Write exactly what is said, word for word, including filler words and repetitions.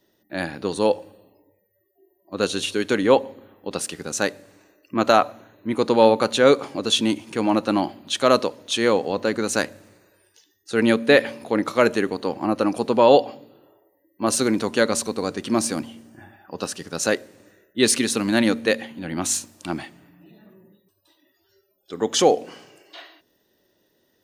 えー、どうぞ私たち一人一人をお助けください。また御言葉を分かち合う私に今日もあなたの力と知恵をお与えください。それによってここに書かれていること、あなたの言葉をまっすぐに解き明かすことができますようにお助けください。イエス・キリストの皆によって祈ります。アーメン。ろく章